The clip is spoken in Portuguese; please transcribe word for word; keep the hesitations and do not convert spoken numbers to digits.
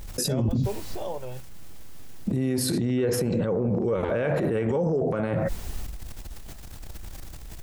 Essa é uma solução, né? Isso, e assim, é, um, é, é igual roupa, né?